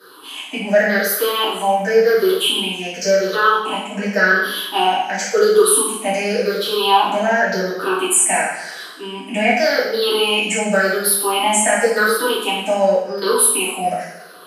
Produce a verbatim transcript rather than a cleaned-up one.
Ty guvernérské volby ve Virginii, kde vyhrál republikán, ačkoliv dosud tedy Virginia byla demokratická. Do jaké míry Joe Biden Spojené státy navzdory těmto neúspěchům